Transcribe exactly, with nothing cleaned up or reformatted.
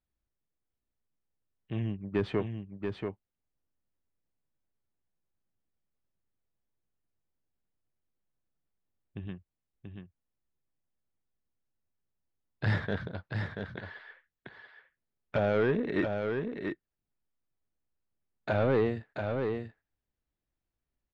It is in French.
Mhm, bien sûr, mhm, bien sûr. Mhm, mhm. Ah oui, et- Ah oui, et- ah ouais, ah ouais.